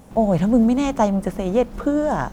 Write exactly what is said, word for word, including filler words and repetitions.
โอ้ยถ้ามึงไม่แน่ใจมึงจะเซเยสเพื่อ